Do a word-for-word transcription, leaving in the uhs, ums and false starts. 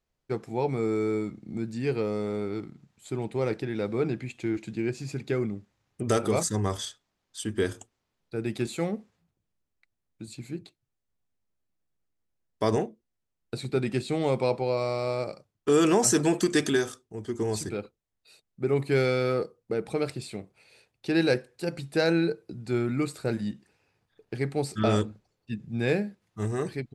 Tu vas pouvoir me, me dire, euh, selon toi, laquelle est la bonne, et puis je te, je te dirai si c'est le cas ou non. Ça D'accord, va? ça marche. Super. T'as des questions spécifiques? Pardon? Est-ce que t'as des questions euh, par rapport à, Euh, non, à c'est ça? bon, tout est clair. On peut commencer. Super. Ben donc, euh, bah, première question. Quelle est la capitale de l'Australie? Réponse Euh, A, Sydney. uhum.